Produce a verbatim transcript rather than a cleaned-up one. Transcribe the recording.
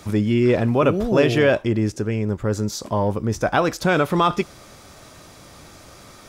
of the year, and what a Ooh. pleasure it is to be in the presence of Mister Alex Turner from Arctic.